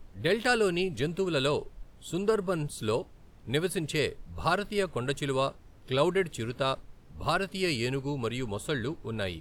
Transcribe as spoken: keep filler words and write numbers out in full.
డెల్టాలోని జంతువులలో సుందర్బన్స్లో నివసించే భారతీయ కొండచిలువ, క్లౌడెడ్ చిరుత, భారతీయ ఏనుగు మరియు మొసళ్ళు ఉన్నాయి.